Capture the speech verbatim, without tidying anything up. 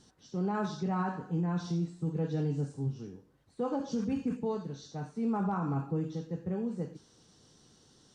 što naš grad i naši sugrađani zaslužuju. Stoga ću biti podrška svima vama koji ćete preuzeti